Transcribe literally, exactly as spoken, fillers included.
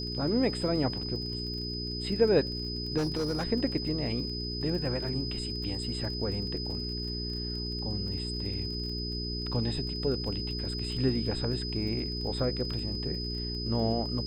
A mí me extraña porque pues, sí debe, dentro de la gente que tiene ahí, debe de haber alguien que sí piense y sea coherente con, con este, con ese tipo de políticas, que sí le diga, ¿sabes qué? O sabe qué, presidente, no, no